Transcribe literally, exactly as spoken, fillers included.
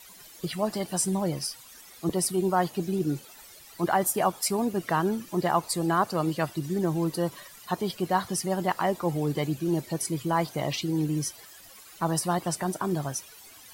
Ich wollte etwas Neues, und deswegen war ich geblieben. Und als die Auktion begann und der Auktionator mich auf die Bühne holte, hatte ich gedacht, es wäre der Alkohol, der die Dinge plötzlich leichter erschienen ließ. Aber es war etwas ganz anderes.